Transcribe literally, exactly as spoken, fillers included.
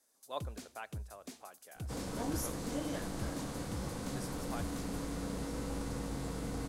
Welcome to the Pack Mentality Podcast. This is the podcast.